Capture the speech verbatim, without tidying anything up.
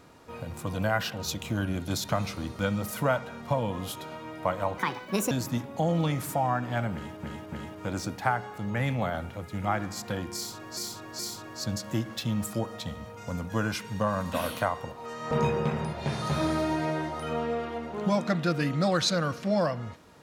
and for the national security of this country than the threat posed by Al-Qaeda. This is the only foreign enemy that has attacked the mainland of the United States since eighteen fourteen, when the British burned our capital. Welcome to the Miller Center Forum.